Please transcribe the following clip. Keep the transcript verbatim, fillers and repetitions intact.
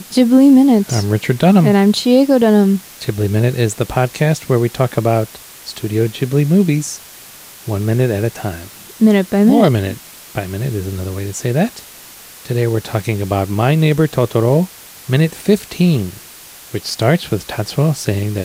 Ghibli Minute. I'm Richard Dunham. And I'm Chieko Dunham. Ghibli Minute is the podcast where we talk about Studio Ghibli movies one minute at a time. Minute by minute. Or minute by minute is another way to say that. Today we're talking about My Neighbor Totoro, minute fifteen, which starts with Tatsuo saying that